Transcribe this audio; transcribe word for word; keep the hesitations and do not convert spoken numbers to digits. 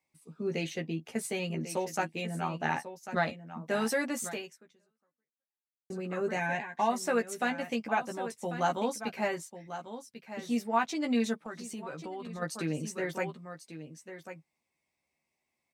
who they should be kissing and soul sucking and all that. Right. Those are the stakes, which is we know that. Also, it's fun to think about the multiple levels because he's watching the news report to see what Voldemort's doing. So there's like, there's like